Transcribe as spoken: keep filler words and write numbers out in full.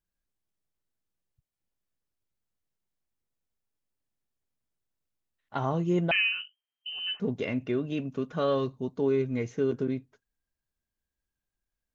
Ở game đó thuộc dạng kiểu game tuổi thơ của tôi ngày xưa. Tôi